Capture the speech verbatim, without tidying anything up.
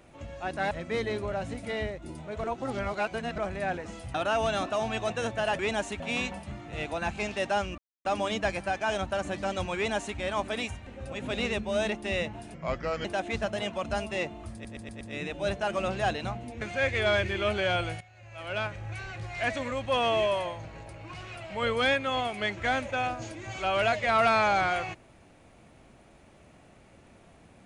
hasta en Belgrado, así que muy conocido que nos canten los leales. La verdad, bueno, estamos muy contentos de estar aquí, bien así aquí, eh, con la gente tan, tan bonita que está acá, que nos están aceptando muy bien, así que no, feliz, muy feliz de poder este, acá en esta fiesta tan importante, eh, eh, de poder estar con los leales, ¿no? Pensé que iba a venir los leales, la verdad. Es un grupo muy bueno, me encanta, la verdad que ahora